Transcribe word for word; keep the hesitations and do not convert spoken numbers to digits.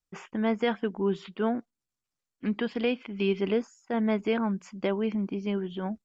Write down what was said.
s tmaziɣt deg ugezdu n tutlayt d yidles amaziɣ n tesdawit n Tizi Uzzu.